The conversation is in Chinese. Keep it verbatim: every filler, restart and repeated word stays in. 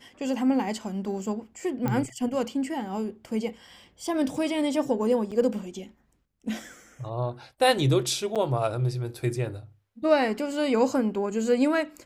就是他们来成都说去马上去成都的听劝，然后推荐下面推荐的那些火锅店我一个都不推荐。哦，但你都吃过吗？他们这边推荐的？对，就是有很多，就是因为